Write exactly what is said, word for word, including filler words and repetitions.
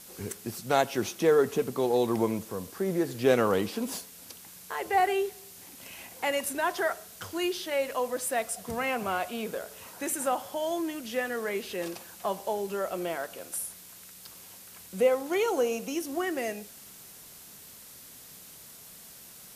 It's not your stereotypical older woman from previous generations. Hi, Betty. And it's not your cliched, oversexed grandma either. This is a whole new generation of older Americans. They're really, these women